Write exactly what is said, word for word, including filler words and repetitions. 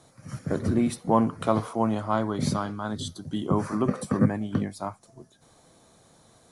At least one California highway sign managed to be overlooked for many years afterward.